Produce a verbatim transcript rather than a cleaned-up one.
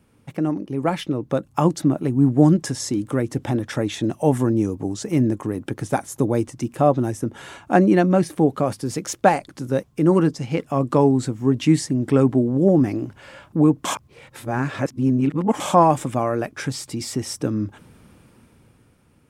economically rational, but ultimately we want to see greater penetration of renewables in the grid because that's the way to decarbonise them. And, you know, most forecasters expect that in order to hit our goals of reducing global warming, we'll have half of our electricity system